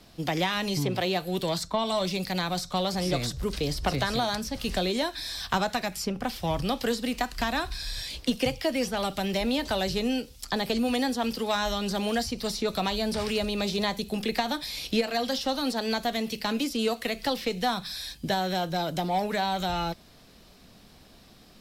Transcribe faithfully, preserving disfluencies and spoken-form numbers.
ballant i sempre hi ha hagut o escola o gent que anava a escoles en sí. llocs propers. Per sí, tant, sí. la dansa aquí a Calella ha bategat sempre fort, no? Però és veritat que ara, i crec que des de la pandèmia, que la gent en aquell moment ens vam trobar doncs, en una situació que mai ens hauríem imaginat i complicada, i arrel d'això doncs, han anat havent-hi canvis, i jo crec que el fet de, de, de, de, de moure, de